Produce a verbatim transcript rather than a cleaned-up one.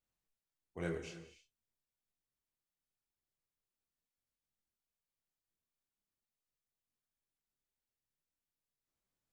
قول يا باشا.